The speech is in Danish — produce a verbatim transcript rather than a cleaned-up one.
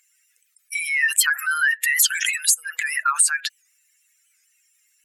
i takt med, at skyldkendelsen den blev afsagt.